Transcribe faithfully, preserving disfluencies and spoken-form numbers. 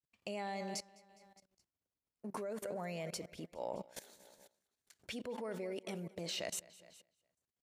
and growth-oriented people, people who are very ambitious.